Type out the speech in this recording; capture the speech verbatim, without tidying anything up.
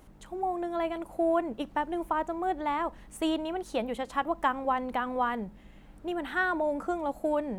ชั่วโมงนึงอะไรกันคุณอีกแป๊บนึงฟ้าจะมืดแล้วซีนนี้มันเขียนอยู่ชัดๆว่ากลางวันกลางวันนี่มันห้าโมงครึ่งแล้วคุณ